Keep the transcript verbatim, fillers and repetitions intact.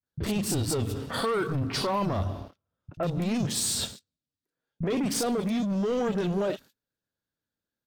pieces of hurt and trauma, abuse. Maybe some of you more than what